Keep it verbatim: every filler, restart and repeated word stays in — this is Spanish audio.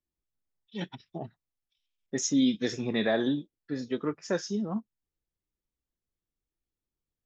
Pues sí, pues en general, pues yo creo que es así, ¿no?